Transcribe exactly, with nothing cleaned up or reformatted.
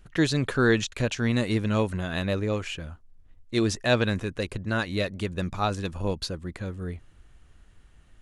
Doctors encouraged Katerina Ivanovna and Alyosha. It was evident that they could not yet give them positive hopes of recovery.